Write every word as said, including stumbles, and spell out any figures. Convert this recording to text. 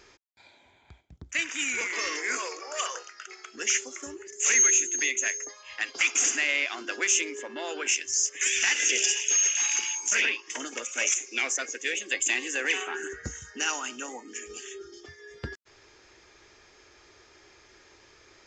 Thank you. Whoa, whoa, whoa. Wish fulfillment? Three wishes to be exact. And ixnay on the wishing for more wishes. That's it. Three. One of those places. No substitutions, exchanges, a refund. Now I know I'm dreaming.